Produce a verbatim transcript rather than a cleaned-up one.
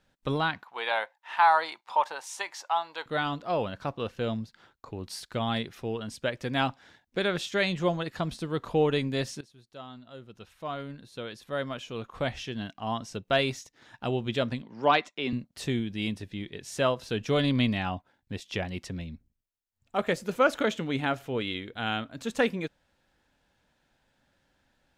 Black Widow, Harry Potter, Six Underground, oh, and a couple of films called Skyfall and Spectre. Now, bit of a strange one when it comes to recording this. This was done over the phone, so it's very much sort of question and answer based, and we'll be jumping right into the interview itself. So joining me now, Miss Janny Tamim. Okay, so the first question we have for you, um, just taking a